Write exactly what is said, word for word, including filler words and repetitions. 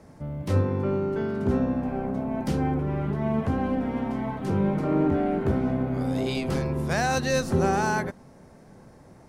Just like